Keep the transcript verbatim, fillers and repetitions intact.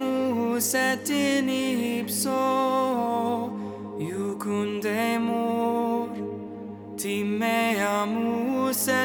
さてにipso yukundemur ti me amu sa